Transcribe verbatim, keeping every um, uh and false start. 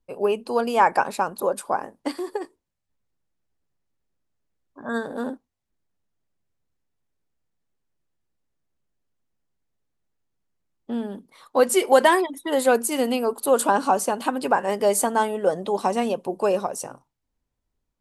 维多利亚港上坐船。嗯嗯嗯，我记我当时去的时候，记得那个坐船好像他们就把那个相当于轮渡，好像也不贵，好像。